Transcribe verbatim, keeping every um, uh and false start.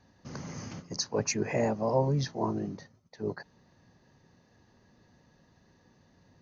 It's what you have always wanted to accomplish.